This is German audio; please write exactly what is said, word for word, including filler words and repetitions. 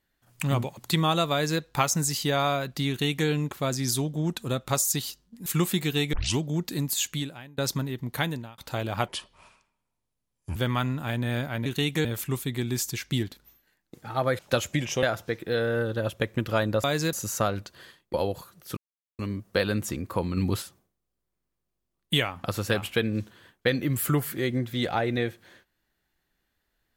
Ja, aber optimalerweise passen sich ja die Regeln quasi so gut oder passt sich fluffige Regeln so gut ins Spiel ein, dass man eben keine Nachteile hat, wenn man eine, eine Regel, eine fluffige Liste spielt. Ja, aber ich, das spielt schon der Aspekt, äh, der Aspekt mit rein, dass es halt auch zu einem Balancing kommen muss. Ja. Also selbst ja. wenn, wenn im Fluff irgendwie eine